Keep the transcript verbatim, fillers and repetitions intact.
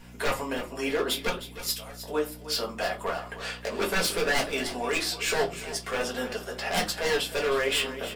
government leaders, but it starts with some background. And with us for that is Maurice Schulten, is president of the Taxpayers Federation of